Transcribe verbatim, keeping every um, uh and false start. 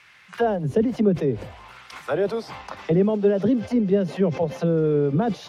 Stan, salut Timothée. Salut à tous. Et les membres de la Dream Team, bien sûr, pour ce match